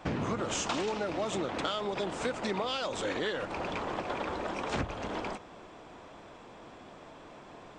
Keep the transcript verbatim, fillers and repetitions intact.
Could have sworn there wasn't a town within fifty miles of here.